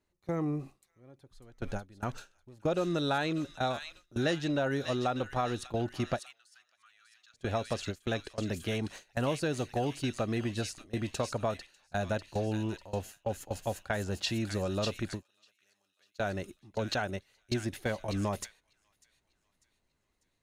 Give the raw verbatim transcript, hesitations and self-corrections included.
Um, we're going to talk Soweto derby now. We've got on the line uh, legendary Orlando Pirates goalkeeper to help us reflect on the game, and also as a goalkeeper, maybe just maybe talk about uh, that goal of of of, of Kaizer Chiefs, or a lot of people. Is it fair or not?